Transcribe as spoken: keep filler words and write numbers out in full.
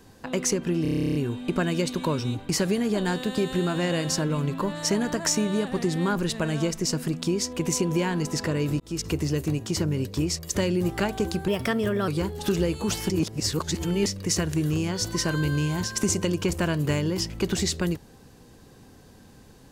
έξι Απριλίου, οι Παναγιές του κόσμου. Η Σαβίνα Γιαννάτου και η Πριμαβέρα εν Σαλόνικο σε ένα ταξίδι από τις μαύρες Παναγιές της Αφρικής και τις Ινδιάνες της Καραϊβικής και της Λατινικής Αμερικής στα ελληνικά και κυπριακά μυρολόγια, στους λαϊκούς θρύλους της Σαρδινίας, της Αρμενίας, στις Ιταλικές ταραντέλες και τους Ισπανικούς.